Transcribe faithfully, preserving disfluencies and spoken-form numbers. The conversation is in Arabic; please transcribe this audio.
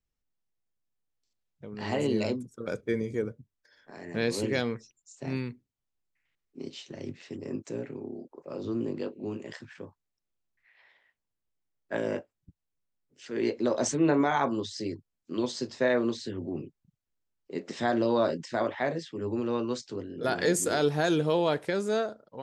يا ابن هل الذين انت اللعيب سبقتني كده. انا ماشي بقول لك كمل. استنى. امم مش لعيب في الانتر واظن جاب جون اخر شهر. آه في لو قسمنا الملعب نصين، نص دفاعي ونص هجومي، الدفاع اللي هو الدفاع والحارس، والهجوم اللي هو الوسط وال... لا، وال... اسأل هل هو كذا